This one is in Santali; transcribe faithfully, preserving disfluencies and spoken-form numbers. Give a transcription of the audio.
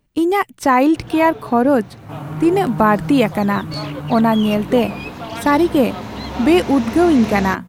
ᱤᱧᱟᱹᱜ ᱪᱟᱭᱤᱞᱰ ᱠᱮᱭᱟᱨ ᱠᱷᱚᱨᱚᱪ ᱛᱤᱱᱟᱹᱜ ᱵᱟᱹᱲᱛᱤ ᱟᱠᱟᱱᱟ ᱚᱱᱟ ᱧᱮᱞᱛᱮ ᱥᱟᱹᱨᱤᱜᱮ ᱵᱮᱼᱩᱫᱽᱜᱟᱹᱣᱤᱧ ᱠᱟᱱᱟ ᱾